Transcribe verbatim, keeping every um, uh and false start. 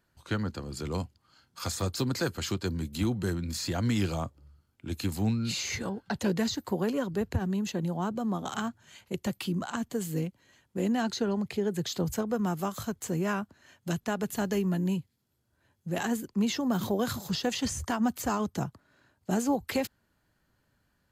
מוקמת, אבל זה לא. חסרת תשומת לב, פשוט הם הגיעו בנסיעה מהירה, לכיוון... שו, אתה יודע שקורה לי הרבה פעמים שאני רואה במראה את הכמעט הזה, ואין נהג שלא מכיר את זה, כשאתה עוצר במעבר חצייה, ואתה בצד הימני, ואז מישהו מאחוריך חושב שסתם עצרת, ואז הוא עוקף